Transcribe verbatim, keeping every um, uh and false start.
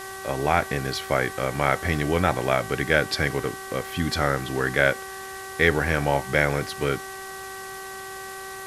a lot in this fight, uh, my opinion. Well, not a lot, but it got tangled a, a few times where it got Abraham off balance. But